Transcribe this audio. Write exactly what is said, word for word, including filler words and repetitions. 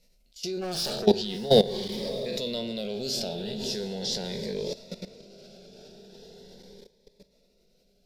注文したコーヒーもベトナムのロブスターをね注文したんやけど、